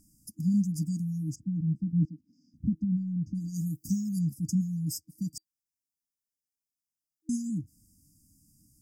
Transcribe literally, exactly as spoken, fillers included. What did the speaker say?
hundreds of other areas sport and fitness have put their name to either calling for tomorrow's fix.